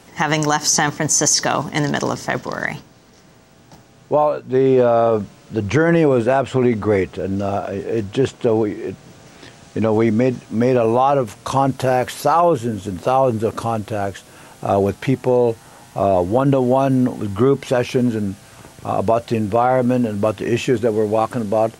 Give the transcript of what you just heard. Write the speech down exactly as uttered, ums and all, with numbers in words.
having left San Francisco in the middle of February? Well, the uh, the journey was absolutely great, and uh, it just uh, we, it, you know, we made made a lot of contacts, thousands and thousands of contacts uh, with people, uh, one-to-one with group sessions, and uh, about the environment and about the issues that we're walking about.